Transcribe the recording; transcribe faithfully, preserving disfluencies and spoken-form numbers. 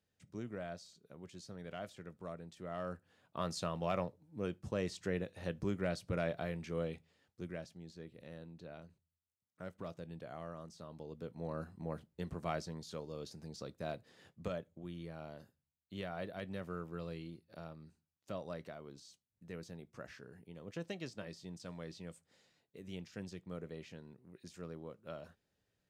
bluegrass, which is something that I've sort of brought into our ensemble. I don't really play straight ahead bluegrass, but I, I enjoy bluegrass music, and uh, I've brought that into our ensemble a bit more, more improvising solos and things like that. But we, uh, yeah, I'd, I'd never really um, felt like I was, there was any pressure, you know, which I think is nice in some ways. You know, if the intrinsic motivation is really what uh,